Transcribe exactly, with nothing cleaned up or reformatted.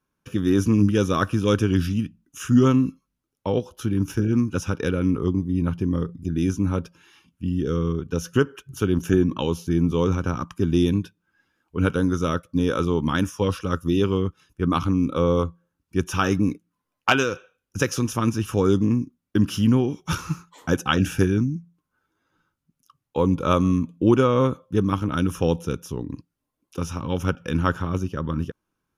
gewesen. Miyazaki sollte Regie führen, auch zu dem Film. Das hat er dann irgendwie, nachdem er gelesen hat, wie äh, das Skript zu dem Film aussehen soll, hat er abgelehnt und hat dann gesagt, nee, also mein Vorschlag wäre, wir machen, äh, wir zeigen alle sechsundzwanzig Folgen im Kino als ein Film und ähm, oder wir machen eine Fortsetzung. Darauf hat N H K sich aber nicht